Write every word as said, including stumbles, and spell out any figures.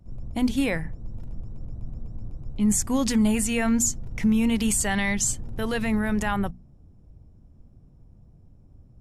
and here. In school gymnasiums, community centers, the living room down the